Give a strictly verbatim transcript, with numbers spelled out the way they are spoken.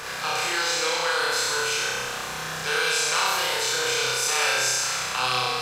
appears nowhere in Scripture. There is nothing in Scripture that says, um,